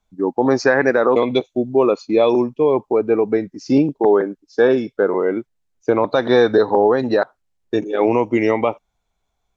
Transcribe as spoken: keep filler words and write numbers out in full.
Yo comencé a generar opción de fútbol así adulto después de los veinticinco, veintiséis, pero él se nota que de joven ya tenía una opinión bastante